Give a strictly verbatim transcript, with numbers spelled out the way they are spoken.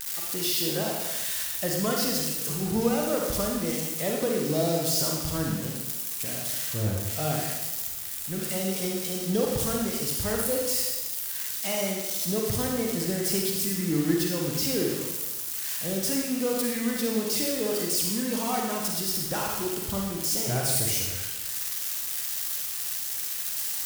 this shit up. As much as whoever pundit, everybody loves some pundit. Okay. Right. All right. No, and, and, and no pundit is perfect, and no pundit is going to take you to the original material. And until you can go through the original material, it's really hard not to just adopt what the pundit's saying. That's for sure.